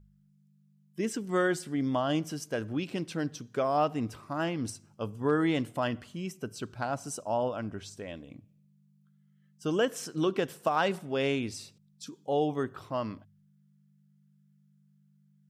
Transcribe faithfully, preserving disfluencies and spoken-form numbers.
This verse reminds us that we can turn to God in times of worry and find peace that surpasses all understanding. So let's look at five ways to overcome.